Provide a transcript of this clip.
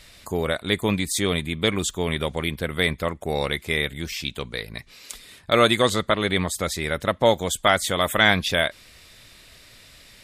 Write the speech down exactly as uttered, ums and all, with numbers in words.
Ancora le condizioni di Berlusconi dopo l'intervento al cuore che è riuscito bene. Allora, di cosa parleremo stasera? Tra poco spazio alla Francia.